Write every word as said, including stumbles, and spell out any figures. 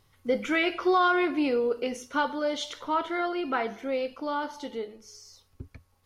The Drake Law Review is published quarterly by Drake Law students.